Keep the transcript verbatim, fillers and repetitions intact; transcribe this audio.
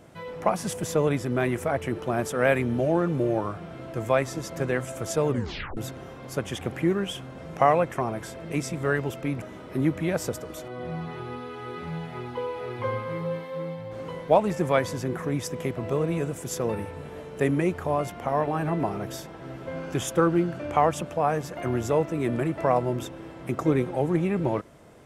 Process facilities and manufacturing plants are adding more and more devices to their facilities, such as computers, power electronics, A C variable speed, and U P S systems. While these devices increase the capability of the facility, they may cause power line harmonics, disturbing power supplies and resulting in many problems, including overheated motors,